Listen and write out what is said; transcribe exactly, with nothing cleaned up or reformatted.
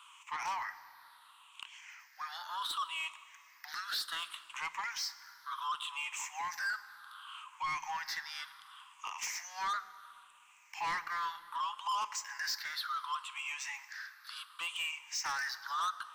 per hour. We will also need blue stick drippers. We're going to need four of them. We're going to need uh, four Parker grow blocks. In this case, we're going to be using the Biggie size block.